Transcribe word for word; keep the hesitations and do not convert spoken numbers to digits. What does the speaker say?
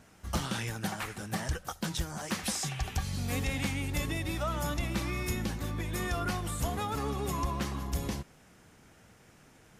Ah yanardan her acayipsin. Ne deli ne de divaneyim, biliyorum sonunu.